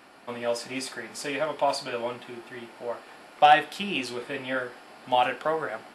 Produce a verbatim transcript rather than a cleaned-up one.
on the L C D screen. So you have a possibility of one, two, three, four, five keys within your modded program.